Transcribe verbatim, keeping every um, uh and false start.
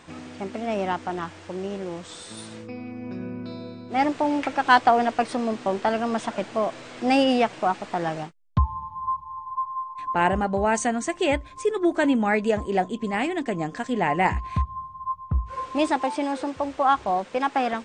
Siyempre, nahihirapan na ako kumilos. Meron pong pagkakataon na pag sumumpong, talagang masakit po. Naiiyak po ako talaga. Para mabawasan ang sakit, sinubukan ni Mardy ang ilang ipinayo ng kanyang kakilala. Minsan, pag sinusumpong po ako, pinapahiram